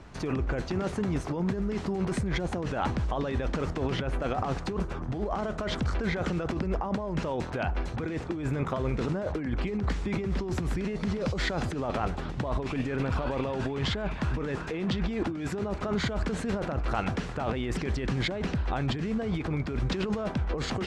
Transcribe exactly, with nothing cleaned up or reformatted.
Актерлік картинасы несломленный туындысын жасауда. Алайда қырық тоғыз жастағы актер бұл арақашықтықты жақындатудың амалын тауыпты. Бір рет өзінің қалыңдығына үлкен күтпеген тосын сый ретінде ұшақ сыйлаған. Бақ өкілдерінің хабарлауы бойынша, бір рет Энджиге өзі ұнатқан ұшақты сыйға тартқан. Тағы ескертетін жайт, Анджелина екі мың төртінші жылы ұшқыш